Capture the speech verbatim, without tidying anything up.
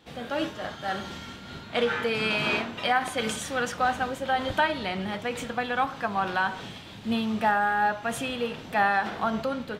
toitlejatel, eriti jah, sellises suures kohas nagu seda on ju Tallinn, et võiks seda palju rohkem olla ning basiilik on tuntud